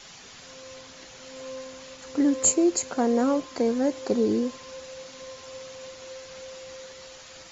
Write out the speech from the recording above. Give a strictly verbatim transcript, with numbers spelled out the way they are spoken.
включить канал тв три